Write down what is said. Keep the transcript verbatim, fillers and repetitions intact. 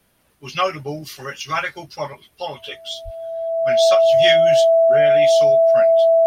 was notable for its radical politics, when such views rarely saw print.